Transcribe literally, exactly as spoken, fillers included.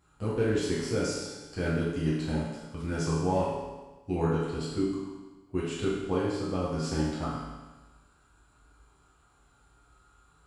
A better success attended the attempt of Nezawal, Lord of Tezcuco, which took place about the same time.